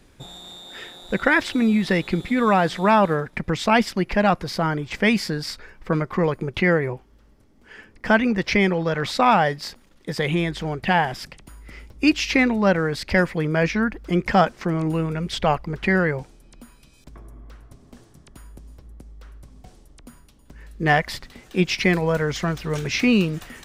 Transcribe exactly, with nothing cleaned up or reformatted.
The craftsmen use a computerized router to precisely cut out the signage faces from acrylic material. Cutting the channel letter sides is a hands-on task. Each channel letter is carefully measured and cut from aluminum stock material. Next, each channel letter is run through a machine